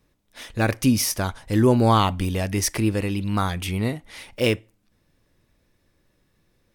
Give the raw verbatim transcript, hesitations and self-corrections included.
L'artista è l'uomo abile a descrivere l'immagine e